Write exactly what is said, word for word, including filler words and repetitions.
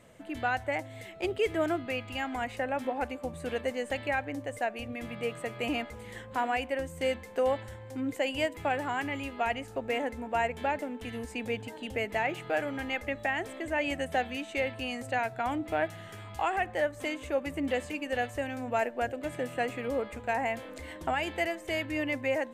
की बात है। इनकी दोनों बेटियां माशाल्लाह बहुत ही खूबसूरत है, जैसा कि आप इन तस्वीर में भी देख सकते हैं। हमारी तरफ से तो सैयद फरहान अली वारिस को बेहद मुबारकबाद उनकी दूसरी बेटी की पैदाइश पर। उन्होंने अपने फैंस के साथ ये तस्वीर शेयर की इंस्टा अकाउंट पर और हर तरफ से शोबिस इंडस्ट्री की तरफ से उन्हें मुबारकबादों का सिलसिला शुरू हो चुका है। हमारी तरफ से भी उन्हें बेहद